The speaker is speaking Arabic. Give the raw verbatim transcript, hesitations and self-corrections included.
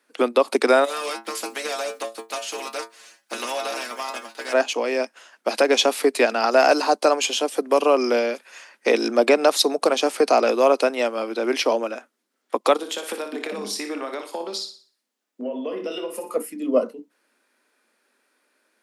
من الضغط كده. انا اوقات مثلا بيجي عليا الضغط بتاع الشغل ده اللي هو لا يا جماعه انا محتاج اريح شويه، محتاج اشفت، يعني على الاقل حتى لو مش هشفت بره المجال نفسه ممكن اشفت على اداره تانية ما بتقابلش عملاء. فكرت تشفت قبل كده وتسيب المجال خالص؟ والله ده اللي بفكر فيه دلوقتي.